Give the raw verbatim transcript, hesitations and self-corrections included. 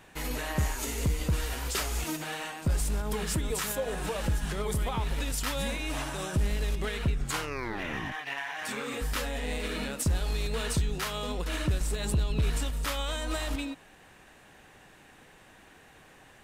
The real soul brothers, girls pop this way. Go ahead and break it down. Do your thing. Now tell me what you want, cause there's no need to front. Let me